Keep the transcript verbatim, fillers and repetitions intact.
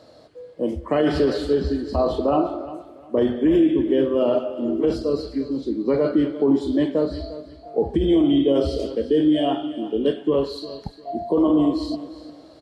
and crisis facing South Sudan by bringing together investors, business executives, policymakers, opinion leaders, academia, intellectuals, economists,